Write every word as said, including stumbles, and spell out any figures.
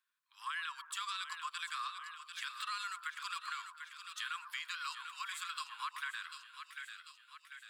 వాళ్ళ ఉద్యోగాలకు బదులుగా యంత్రాలను పెట్టుకున్నప్పుడు జనం వీధుల్లో పోలీసులతో మాట్లాడారు మాట్లాడారు మాట్లాడారు